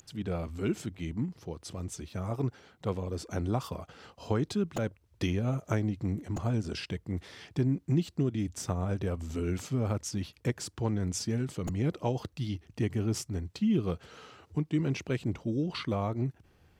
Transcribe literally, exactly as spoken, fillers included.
wieder Wölfe geben, vor zwanzig Jahren, da war das ein Lacher. Heute bleibt der einigen im Halse stecken. Denn nicht nur die Zahl der Wölfe hat sich exponentiell vermehrt, auch die der gerissenen Tiere. Und dementsprechend hoch schlagen